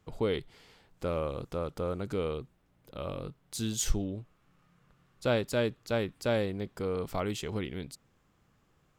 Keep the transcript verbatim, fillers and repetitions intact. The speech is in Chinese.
会的的的那个呃支出，在在在在那个法律协会里面，